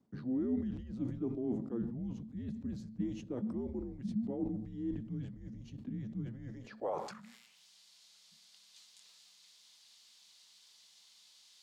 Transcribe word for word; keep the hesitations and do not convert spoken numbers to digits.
Joel Melisa Villanova Calhuso, ex-presidente da Câmara Municipal no biênio dois mil e vinte e três a dois mil e vinte e quatro.